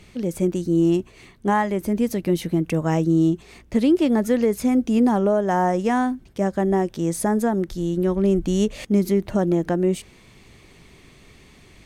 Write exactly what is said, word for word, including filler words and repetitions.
레센디인 nga lesendi zo kyong shuken toga yin thring ke nga zo lesendi na lo la ya kya kana ki sanjam ki nyoglin di nizu thone ka me